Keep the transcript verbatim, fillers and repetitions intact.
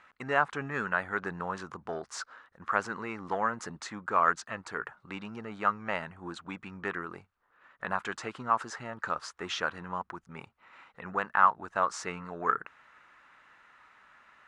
In the afternoon I heard the noise of the bolts, and presently Lawrence and two guards entered, leading in a young man who was weeping bitterly. And after taking off his handcuffs, they shut him up with me, and went out without saying a word.